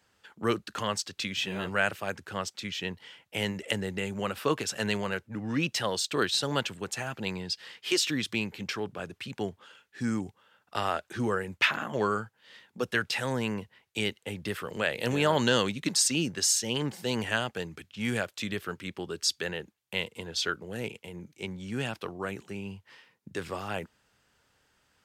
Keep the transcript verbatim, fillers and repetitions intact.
wrote the Constitution yeah. and ratified the Constitution, and and then they want to focus and they want to retell a story. So much of what's happening is history is being controlled by the people who uh, who are in power, but they're telling it a different way. And yeah. we all know you can see the same thing happen, but you have two different people that spin it in a certain way, and and you have to rightly divide.